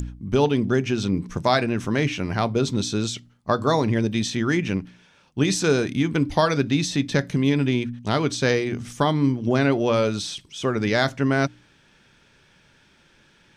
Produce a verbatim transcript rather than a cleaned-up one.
building bridges and providing information on how businesses are growing here in the D C region. Lisa, you've been part of the D C tech community, I would say, from when it was sort of the aftermath.